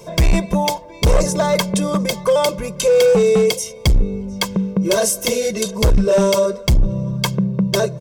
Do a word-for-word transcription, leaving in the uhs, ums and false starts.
People, this life to be complicated. You are still the good Lord.